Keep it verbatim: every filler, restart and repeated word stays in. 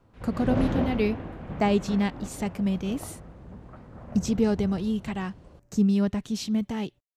試みとなる大事な一作目です。一秒でもいいから君を抱きしめたい。